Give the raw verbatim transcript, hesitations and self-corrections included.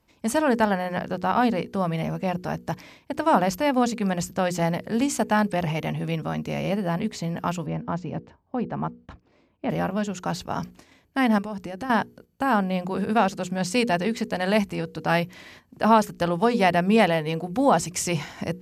Ja siellä oli tällainen tota, Airi Tuominen, joka kertoi, että, että vaaleista ja vuosikymmenestä toiseen lisätään perheiden hyvinvointia ja jätetään yksin asuvien asiat hoitamatta. Eriarvoisuus kasvaa. Näin hän pohtii. Ja tämä, tämä on niin kuin hyvä osoitus myös siitä, että yksittäinen lehtijuttu tai haastattelu voi jäädä mieleen niin kuin vuosiksi. Et